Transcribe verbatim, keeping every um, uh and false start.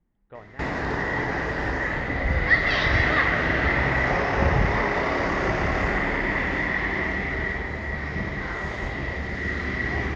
ก่อนหน้า